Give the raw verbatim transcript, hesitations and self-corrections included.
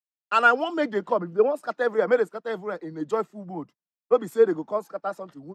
And I won't make the come. If they want scatter everywhere, I make it scatter everywhere in a joyful mood. Don't be say they go come scatter something.